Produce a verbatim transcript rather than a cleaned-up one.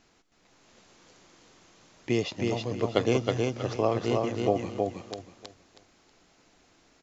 Песня «Новое поколение» прославление Бога.